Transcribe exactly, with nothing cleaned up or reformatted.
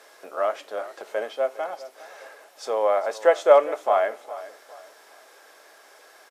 didn't rush to, to finish that fast. So uh, I stretched out into five.